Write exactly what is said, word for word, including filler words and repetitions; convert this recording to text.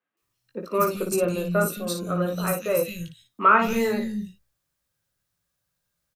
It's It's going to going be to a be an missumption assumption unless I unless I say, say, "My my hair" hair